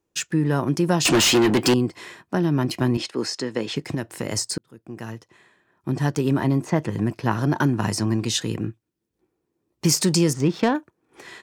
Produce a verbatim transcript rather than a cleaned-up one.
Spüler und die Waschmaschine bedient, weil er manchmal nicht wusste, welche Knöpfe es zu drücken galt, und hatte ihm einen Zettel mit klaren Anweisungen geschrieben. »Bist du dir sicher?«